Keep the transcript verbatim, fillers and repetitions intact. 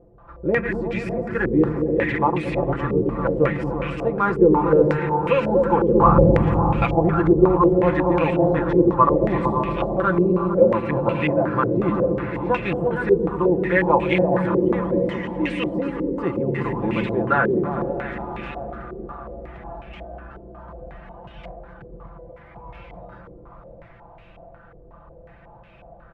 Lembre-se de se inscrever e ativar o sininho de notificações. Sem mais delongas, vamos continuar. A corrida de touros pode ter algum sentido para alguns, mas para mim é uma verdadeira armadilha. Já pensou se esse touro pega alguém com seus chifres? Isso sim seria um problema de verdade.